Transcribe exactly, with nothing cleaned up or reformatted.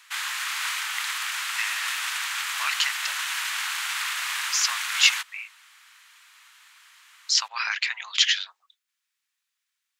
e, marketten sandviç ekmeği. Sabah erken yola çıkacağız ama.